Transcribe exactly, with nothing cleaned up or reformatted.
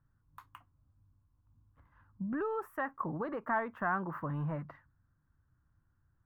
Blue circle wey dey carry triangle for im head.